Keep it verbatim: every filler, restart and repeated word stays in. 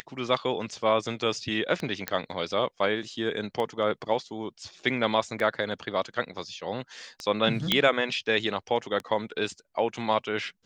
coole Sache und zwar sind das die öffentlichen Krankenhäuser, weil hier in Portugal brauchst du zwingendermaßen gar keine private Krankenversicherung, sondern Mhm. jeder Mensch, der hier nach Portugal kommt, ist automatisch